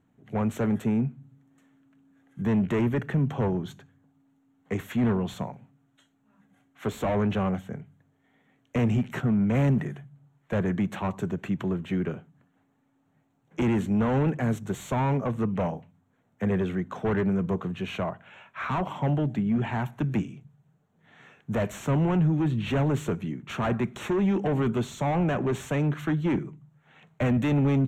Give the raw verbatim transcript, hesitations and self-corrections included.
one seventeen, then David composed a funeral song for Saul and Jonathan, and he commanded that it be taught to the people of Judah. It is known as the Song of the Bow, and it is recorded in the book of Jashar. How humble do you have to be that someone who was jealous of you tried to kill you over the song that was sang for you, and then when